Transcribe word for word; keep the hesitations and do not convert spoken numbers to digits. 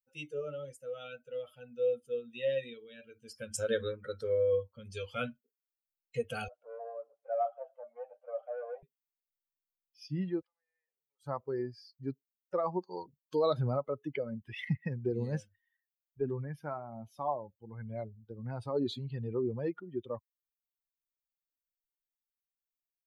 ratito, ¿no? Estaba trabajando todo el día y digo, voy a descansar y hablar un rato con Johan. ¿Qué tal? ¿Tú trabajas también? ¿Has trabajado hoy? Sí, yo, o sea, pues yo trabajo to- toda la semana prácticamente, de lunes, Yeah. de lunes a sábado, por lo general. De lunes a sábado yo soy ingeniero biomédico y yo trabajo